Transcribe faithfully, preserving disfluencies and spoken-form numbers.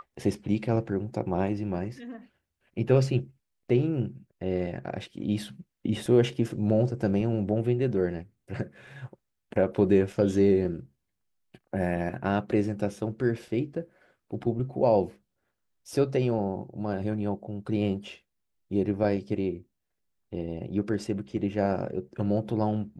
Você explica, ela pergunta mais e mais. Então, assim, tem. é, acho que isso, isso eu acho que monta também um bom vendedor, né? Para poder fazer é, a apresentação perfeita para o público-alvo. Se eu tenho uma reunião com um cliente e ele vai querer, é, e eu percebo que ele já, eu, eu monto lá um,